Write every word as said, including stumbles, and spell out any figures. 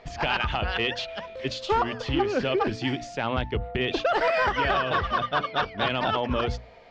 It's kind of hot, bitch. It's true to yourself because you sound like a bitch. Yo, man, I'm almost